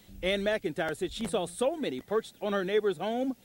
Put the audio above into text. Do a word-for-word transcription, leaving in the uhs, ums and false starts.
Ann McIntyre said she saw so many perched on her neighbor's home